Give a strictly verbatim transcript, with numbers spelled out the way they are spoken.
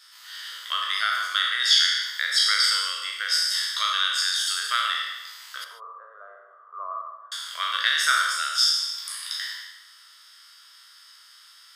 On behalf of my ministry, I express our deepest condolences to the family. Of course, any life lost under any circumstance